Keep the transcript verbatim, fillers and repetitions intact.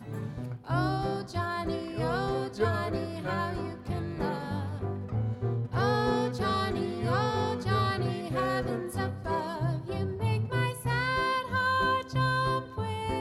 Oh Johnny, oh Johnny, how you can love. Oh Johnny, oh Johnny, heavens above.